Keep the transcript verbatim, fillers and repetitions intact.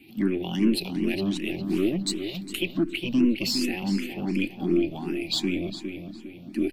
Your lines of letters and words, keep repeating the sound for the O Y. So you do a